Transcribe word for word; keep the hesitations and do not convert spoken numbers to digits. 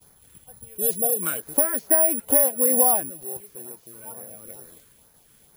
Where's Motormo? First aid kit we won.